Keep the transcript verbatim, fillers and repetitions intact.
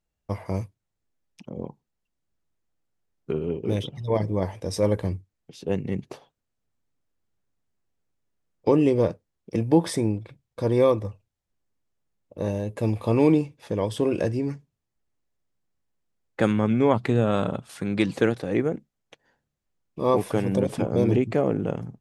أها. اه. ماشي أه، كده، واحد واحد. أسألك أنا. اسألني انت. قول لي بقى، البوكسينج كرياضة آه كان قانوني في العصور القديمة؟ كان ممنوع كده في انجلترا تقريبا، اه، في وكان فترات في معينة كده. امريكا ولا؟